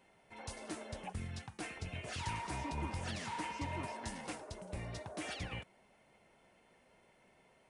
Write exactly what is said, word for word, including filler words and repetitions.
Super speed, super speed.